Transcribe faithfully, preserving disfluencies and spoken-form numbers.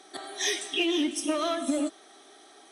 Give it to you.